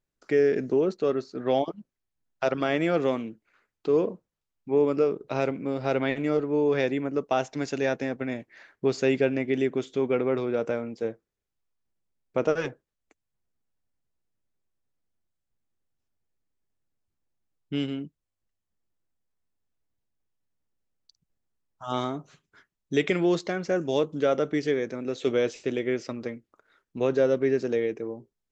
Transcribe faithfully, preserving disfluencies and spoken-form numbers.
के दोस्त और उस रॉन, हरमाइनी और रॉन। तो वो मतलब हर हरमाइनी और वो हैरी मतलब पास्ट में चले जाते हैं अपने, वो सही करने के लिए, कुछ तो गड़बड़ हो जाता है उनसे, पता है। हम्म हम्म। हाँ, लेकिन वो उस टाइम शायद बहुत ज्यादा पीछे गए थे, मतलब सुबह से लेकर समथिंग बहुत ज्यादा पीछे चले गए थे वो।